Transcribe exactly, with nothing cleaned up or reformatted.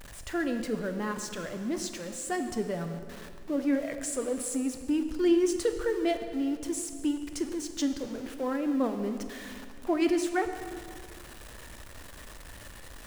turning to her master and mistress, said to them, "Will your excellencies be pleased to permit me to speak to this gentleman for a moment, for it is rep-